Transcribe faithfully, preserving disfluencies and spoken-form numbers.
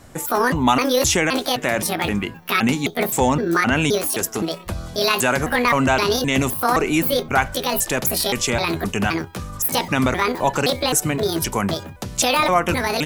Phone మనం use చేయడానికి తయారు చేయబడింది, కానీ ఇప్పుడు ఫోన్ మనల్ని యూజ్ చేస్తుంది. ఇలా జరగకుండా ఉండాలని నేను four easy practical steps share చేయాలనుకుంటున్నాను. స్టెప్ నెంబర్ వన్, ఒక రీప్లేస్మెంట్ ఎంచుకోండి. చెడు అలవాటును వదిలి